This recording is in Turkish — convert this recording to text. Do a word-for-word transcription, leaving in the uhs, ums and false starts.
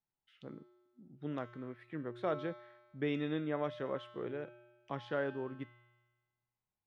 Hani bunun hakkında bir fikrim yok. Sadece beyninin yavaş yavaş böyle aşağıya doğru git